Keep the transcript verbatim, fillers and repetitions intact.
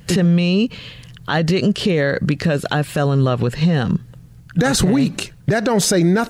To me, I didn't care because I fell in love with him. That's okay? Weak. That don't say nothing